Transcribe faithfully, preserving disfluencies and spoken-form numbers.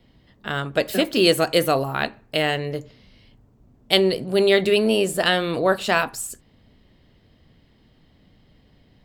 Um, but fifty is is a lot. And and when you're doing these um, workshops,